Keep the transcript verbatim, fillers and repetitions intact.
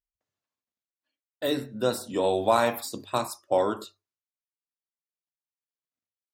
Is this your wife's passport?